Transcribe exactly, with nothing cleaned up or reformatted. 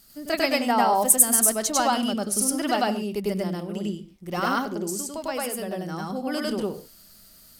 ಯಂತ್ರಗಳಿಂದ ಆಫೀಸ್ನ ಸ್ವಚ್ಛವಾಗಿ ಮತ್ತು ಸುಂದರವಾಗಿ ಇಟ್ಟಿದ್ದನ್ನು ನೋಡಿ ಗ್ರಾಹಕರು ಸೂಪರ್ವೈಸರ್ಗಳನ್ನ ಹೊಗಳಿದ್ರು.